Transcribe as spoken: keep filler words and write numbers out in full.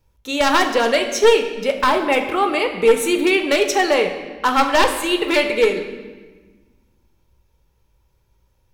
की अहाँ जनैत छी जे आइ मेट्रोमे बेसी भीड़ नहि छलै आ हमरा सीट भेटि गेल?